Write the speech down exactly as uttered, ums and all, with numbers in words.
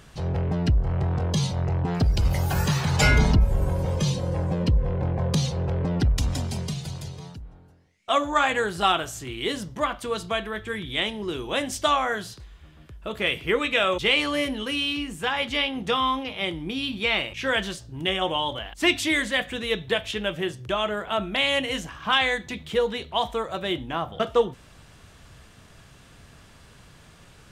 A Writer's Odyssey is brought to us by director Yang Liu and stars... Okay, here we go. Jaylin Lee, Zhaijang Dong, and Mi Yang. Sure, I just nailed all that. Six years after the abduction of his daughter, a man is hired to kill the author of a novel. But the